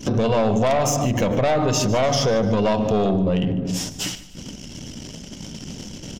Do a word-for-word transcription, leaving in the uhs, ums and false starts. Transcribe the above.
была у вас, и каб радость ваша была полной.